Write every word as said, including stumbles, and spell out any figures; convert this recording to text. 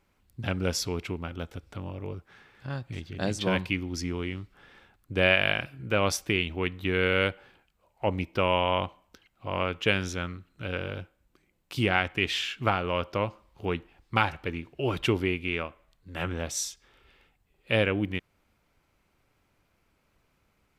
nem lesz olcsó, már letettem arról. Hát, így, ez nincsenek van. Illúzióim. De, de az tény, hogy uh, amit a, a Jensen uh, kiállt és vállalta, hogy már pedig olcsó vé gé á nem lesz. Erre úgy néz